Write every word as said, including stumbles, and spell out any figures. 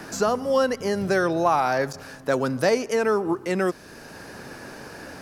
Someone in their lives that when they enter, enter